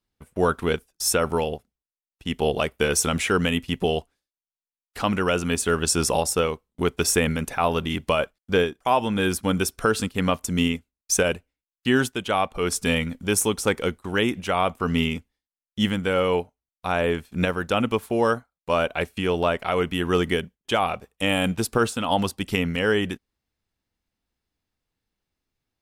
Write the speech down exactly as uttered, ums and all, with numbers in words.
worked with several people like this, and I'm sure many people come to resume services also with the same mentality. But the problem is when this person came up to me, said, here's the job posting. This looks like a great job for me, even though I've never done it before, but I feel like I would be a really good job. And this person almost became married